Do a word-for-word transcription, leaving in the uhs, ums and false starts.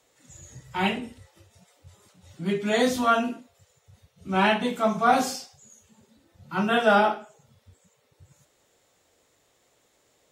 and we place one magnetic compass under the